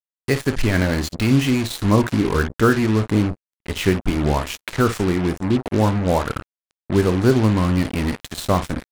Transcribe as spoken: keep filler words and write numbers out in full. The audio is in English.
If the piano is dingy, smoky, or dirty looking, it should be washed carefully with lukewarm water, with a little ammonia in it to soften it.